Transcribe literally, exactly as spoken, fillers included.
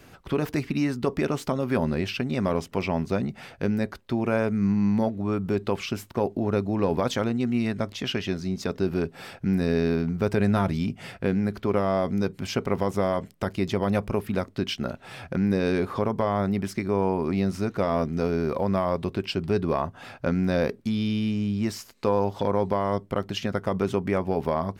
które w tej chwili jest dopiero stanowione. Jeszcze nie ma rozporządzeń, które mogłyby to wszystko uregulować, ale niemniej jednak cieszę się z inicjatywy weterynarii, która przeprowadza takie działania profilaktyczne. Choroba niebieskiego języka, ona dotyczy bydła i jest to choroba praktycznie taka bezobjawowa.